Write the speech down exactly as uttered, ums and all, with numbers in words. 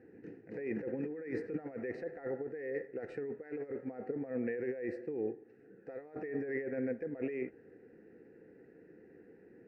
అంటే ఇంతకుముందు కూడా ఇస్తున్నాం అధ్యక్ష, కాకపోతే లక్ష రూపాయల వరకు మాత్రం మనం నేరుగా ఇస్తూ తర్వాత ఏం జరిగేది అంటే మళ్ళీ